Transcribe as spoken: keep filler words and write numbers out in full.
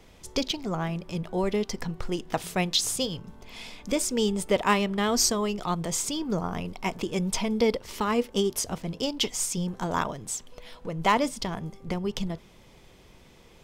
stitching line in order to complete the French seam. This means that I am now sewing on the seam line at the intended five eighths of an inch seam allowance. When that is done, then we can